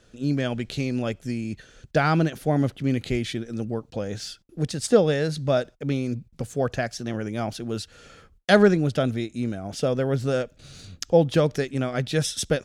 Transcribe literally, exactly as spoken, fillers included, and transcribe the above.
email became like the dominant form of communication in the workplace, which it still is. But I mean, before text and everything else, it was everything was done via email. So there was the old joke that, you know, I just spent